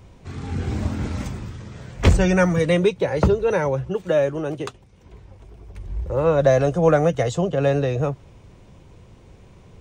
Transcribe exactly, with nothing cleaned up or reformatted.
C năm thì anh em biết chạy sướng cái nào rồi, nút đề luôn anh chị. Đó, đề lên cái vô lăng nó chạy xuống chạy lên liền không.